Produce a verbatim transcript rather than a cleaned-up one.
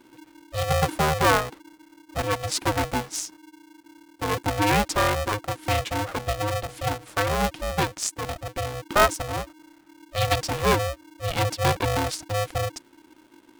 Even before now, I had discovered this, and at the very time Michael Fraser had begun to feel finally convinced that it would be impossible, even to him, the intimate with this infant.